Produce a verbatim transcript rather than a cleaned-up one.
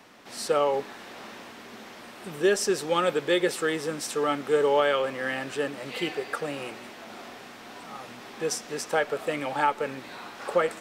So this is one of the biggest reasons to run good oil in your engine and keep it clean. Um, this, this type of thing will happen quite